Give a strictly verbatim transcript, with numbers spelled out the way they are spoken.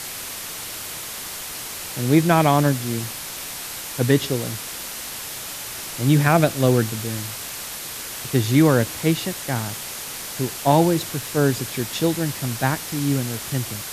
And we've not honored you habitually. And you haven't lowered the boom, because you are a patient God who always prefers that your children come back to you in repentance